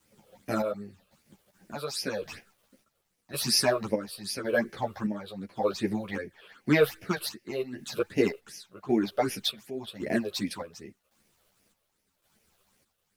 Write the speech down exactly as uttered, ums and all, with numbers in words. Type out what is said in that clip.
Um, as I said, this is Sound Devices, so we don't compromise on the quality of audio. We have put into the P I Cs recorders both the two forty and the two twenty.